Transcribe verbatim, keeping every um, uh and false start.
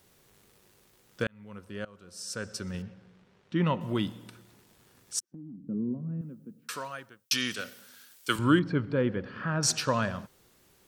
Then one of the elders said to me, "Do not weep. See, the Lion of the tribe of Judah, the Root of David, has triumphed.